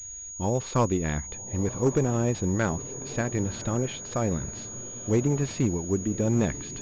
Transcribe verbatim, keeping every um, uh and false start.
All saw the act, and with open eyes and mouth sat in astonished silence, waiting to see what would be done next.